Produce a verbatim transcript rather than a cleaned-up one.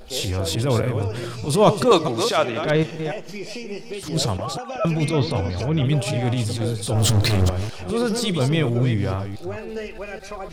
洗哦，洗在我的 app。我说啊，个股下跌该出场吗？三步骤扫描。我里面举一个例子，就是中枢 K Y， 我说是基本面无语啊。